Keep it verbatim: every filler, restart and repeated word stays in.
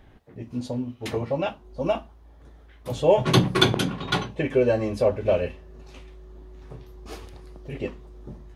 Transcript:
En liten sånn bortover sånn, ja. Sånn, ja. Og så trykker du den inn så hardt du klarer. Trykk inn.